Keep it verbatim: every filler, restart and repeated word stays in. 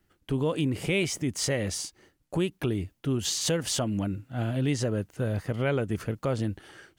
to go in haste, it says, quickly to serve someone, uh, Elizabeth, uh, her relative, her cousin.